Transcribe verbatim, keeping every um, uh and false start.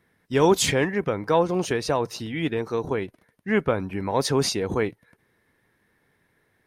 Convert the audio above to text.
由全日本高中学校体育联合会、日本羽毛球协会、